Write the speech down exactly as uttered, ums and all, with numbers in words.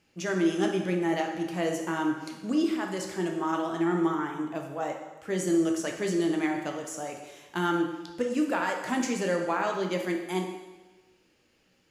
Germany. Let me bring that up because um, we have this kind of model in our mind of what prison looks like, prison in America looks like. Um, but you've got countries that are wildly different, and